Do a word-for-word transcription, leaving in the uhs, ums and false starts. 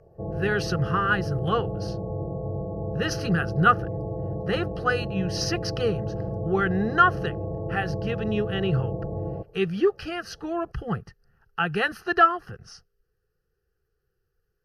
there's some highs and lows. This team has nothing. They've played you six games where nothing has given you any hope. If you can't score a point against the Dolphins,